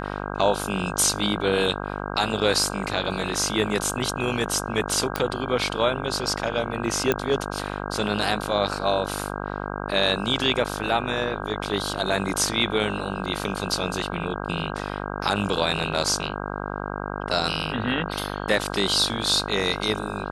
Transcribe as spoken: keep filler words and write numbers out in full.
Haufen Zwiebel anrösten, karamellisieren. Jetzt nicht nur mit, mit Zucker drüber streuen, bis es karamellisiert wird, sondern einfach auf äh, niedriger Flamme wirklich allein die Zwiebeln um die fünfundzwanzig Minuten anbräunen lassen. Dann mhm. deftig, süß, äh, edel